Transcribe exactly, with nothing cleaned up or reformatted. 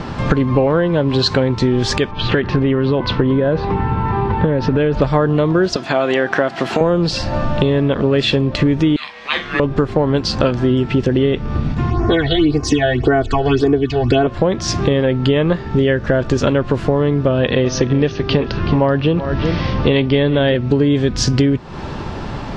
pretty boring. I'm just going to skip straight to the results for you guys. Alright, so there's the hard numbers of how the aircraft performs in relation to the world performance of the P thirty-eight. And here you can see I graphed all those individual data points, and again, the aircraft is underperforming by a significant margin. And again, I believe it's due